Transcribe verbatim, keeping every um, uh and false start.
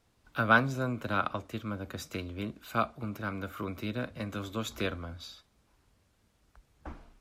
Abans d'entrar al terme de Castellvell fa un tram de frontera entre els dos termes.